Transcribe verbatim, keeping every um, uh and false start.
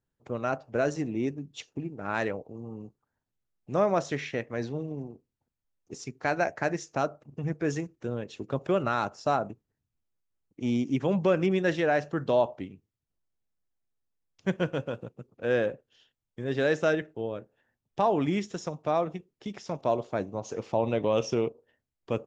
Campeonato Brasileiro de Culinária. Um, não é um MasterChef, mas um. Assim, cada, cada estado tem um representante, o campeonato, sabe? E, e vão banir Minas Gerais por doping. É, Minas Gerais está de fora. Paulista, São Paulo, o que, que que São Paulo faz? Nossa, eu falo um negócio pra